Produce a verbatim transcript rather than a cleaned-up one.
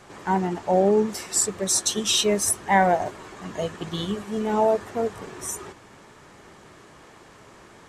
I'm an old, superstitious Arab, and I believe in our progress.